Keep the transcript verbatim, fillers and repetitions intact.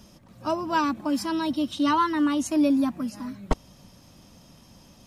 अब बा पैसा नहीं के खियावा ना माई से ले लिया पैसा।